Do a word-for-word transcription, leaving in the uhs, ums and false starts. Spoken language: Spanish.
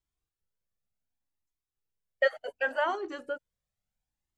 ¿Ya estás cansado? ¿Ya estás?